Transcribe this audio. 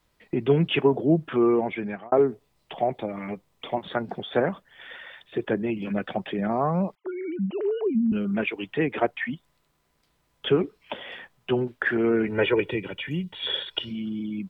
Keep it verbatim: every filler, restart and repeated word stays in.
et donc qui regroupe euh, en général trente à trente-cinq concerts. Cette année, il y en a trente et un. Une majorité est gratuite. Donc, euh, une majorité est gratuite, ce qui